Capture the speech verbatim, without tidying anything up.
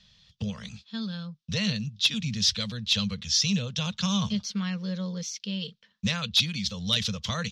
Boring. Hello. Then Judy discovered Chumba Casino dot com. It's my little escape. Now Judy's the life of the party.